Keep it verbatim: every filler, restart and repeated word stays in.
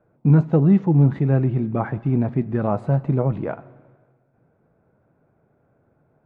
نستضيف من خلاله الباحثين في الدراسات العليا.